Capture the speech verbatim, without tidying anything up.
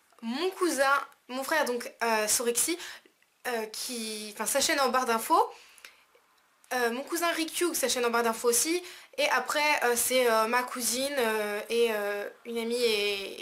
Mon cousin, mon frère donc euh, Sorexy, euh, qui, enfin sa chaîne en barre d'infos. Euh, mon cousin Rikyu, sa chaîne en barre d'infos aussi. Et après euh, c'est euh, ma cousine euh, et euh, une amie et,